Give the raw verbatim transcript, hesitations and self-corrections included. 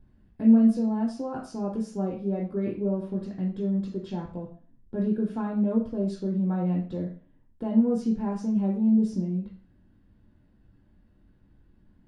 And when Sir Launcelot saw this light he had great will for to enter into the chapel, but he could find no place where he might enter. Then was he passing heavy and dismayed.